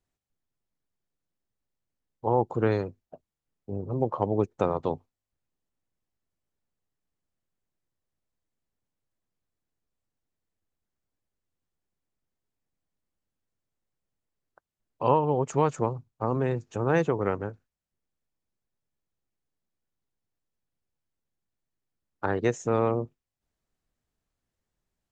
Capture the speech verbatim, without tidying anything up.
어, 그래. 응, 한번 가보고 싶다, 나도. 어, 어, 좋아, 좋아. 다음에 전화해줘, 그러면. 알겠어.